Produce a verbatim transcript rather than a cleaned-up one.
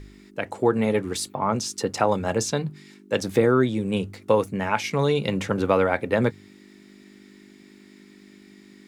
that coordinated response to telemedicine that's very unique, both nationally in terms of other academic